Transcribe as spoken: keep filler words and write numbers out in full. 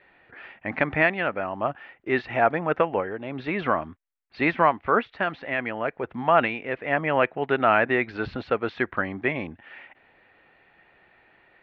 And companion of Alma is having with a lawyer named Zeezrom. Zeezrom first tempts Amulek with money if Amulek will deny the existence of a supreme being.